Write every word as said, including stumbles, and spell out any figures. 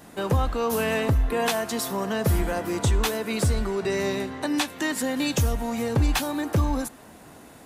Walk away, girl, I just wanna be right with you every single day. And if there's any trouble, yeah, we coming through it.